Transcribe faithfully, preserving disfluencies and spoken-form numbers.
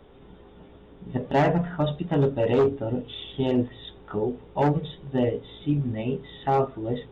The private hospital operator Healthscope owns the Sydney South West